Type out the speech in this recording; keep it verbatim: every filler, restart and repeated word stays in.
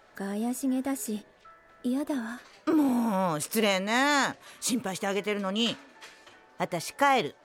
怪しげだし嫌だわ。もう失礼ね。心配してあげてるのに。私帰る。